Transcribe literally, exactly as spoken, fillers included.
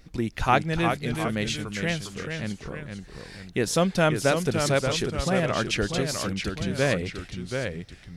cognitive, cognitive information, information transfer, transfer end quote. End quote. Yet sometimes Yet that's sometimes the discipleship that's plan our churches seem to convey.